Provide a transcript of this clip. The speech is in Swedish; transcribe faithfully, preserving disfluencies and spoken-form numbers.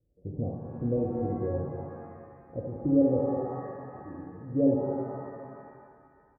så snabbt som möjligt. Att det spelet hjälper